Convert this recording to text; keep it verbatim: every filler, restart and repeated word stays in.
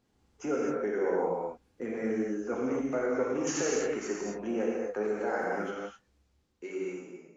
pero en el dos mil, para el dos mil seis, que se cumplía treinta años, eh,